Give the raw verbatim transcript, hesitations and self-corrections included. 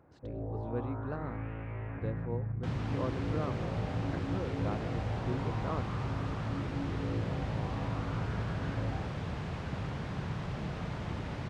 Steve was very glad, therefore went to on the ground and heard that he was doing a dance.